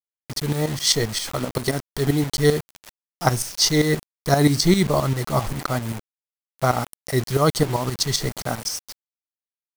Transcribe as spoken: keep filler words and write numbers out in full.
میتونه شش. حالا باید ببینیم که از چه دریجه‌ای به آن نگاه میکنیم و ادراک ما به چه شکل است.